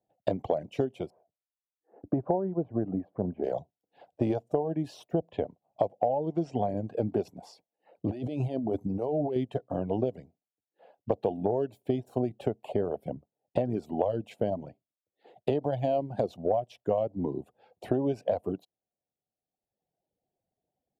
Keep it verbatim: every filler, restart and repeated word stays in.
and plant churches. Before he was released from jail, the authorities stripped him of all of his land and business, leaving him with no way to earn a living. But the Lord faithfully took care of him and his large family. Abraham has watched God move through his efforts